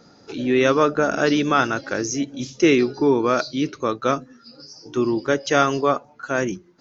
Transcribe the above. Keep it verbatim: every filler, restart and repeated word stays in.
iyo yabaga ari imanakazi iteye ubwoba yitwaga duruga cyangwa kali.